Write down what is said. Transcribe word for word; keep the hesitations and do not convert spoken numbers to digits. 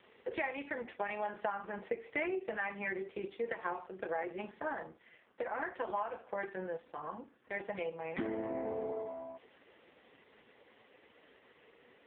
It's Jenny from twenty-one Songs in Six Days, and I'm here to teach you the House of the Rising Sun. There aren't a lot of chords in this song. There's an A minor,